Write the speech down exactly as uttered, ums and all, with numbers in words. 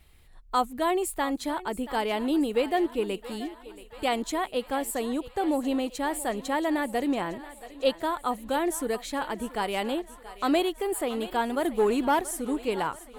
अफगाणिस्तानच्या अधिकाऱ्यांनी निवेदन केले की, त्यांच्या एका संयुक्त मोहिमेच्या संचालनादरम्यान एका अफगाण सुरक्षा अधिकाऱ्याने अमेरिकन सैनिकांवर गोळीबार सुरू केला.